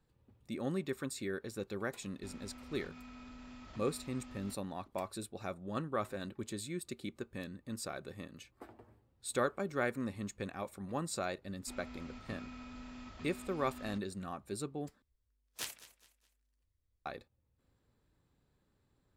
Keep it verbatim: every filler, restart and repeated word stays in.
The only difference here is that direction isn't as clear. Most hinge pins on lockboxes will have one rough end which is used to keep the pin inside the hinge. Start by driving the hinge pin out from one side and inspecting the pin. If the rough end is not visible,